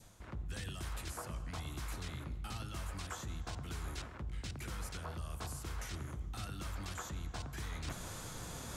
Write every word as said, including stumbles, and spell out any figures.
They like to suck me clean. I love my sheep blue, 'cause their love is so true. I love my sheep pink.